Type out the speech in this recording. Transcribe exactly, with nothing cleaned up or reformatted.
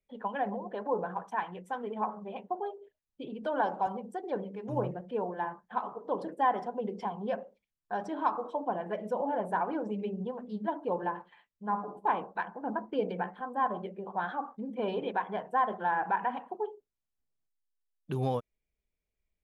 thì có nghĩa là mỗi cái buổi mà họ trải nghiệm xong thì họ cảm thấy hạnh phúc ấy. Thì ý tôi là có những rất nhiều những cái buổi mà kiểu là họ cũng tổ chức ra để cho mình được trải nghiệm, uh, chứ họ cũng không phải là dạy dỗ hay là giáo điều gì mình, nhưng mà ý là kiểu là nó cũng phải, bạn cũng phải mất tiền để bạn tham gia được những cái khóa học như thế để bạn nhận ra được là bạn đang hạnh phúc ấy. Đúng rồi.